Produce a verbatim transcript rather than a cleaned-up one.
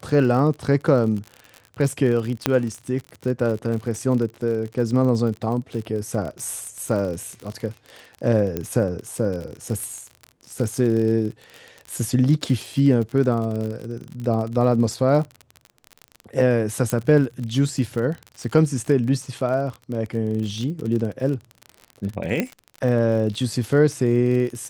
très lent, très comme presque ritualistique. Tu sais, t'as, t'as l'impression d'être euh, quasiment dans un temple et que ça, ça en tout cas, euh, ça, ça, ça, ça, ça, se, ça se liquéfie un peu dans, dans, dans l'atmosphère. Euh, ça s'appelle Jucifer. C'est comme si c'était Lucifer, mais avec un J au lieu d'un L. Ouais. Euh, Jucifer, c'est,